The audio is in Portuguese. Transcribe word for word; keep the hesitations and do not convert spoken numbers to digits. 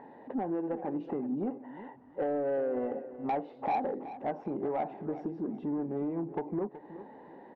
Maneira da calistenia, é, mas, cara, assim, eu acho que preciso diminuir um pouco meu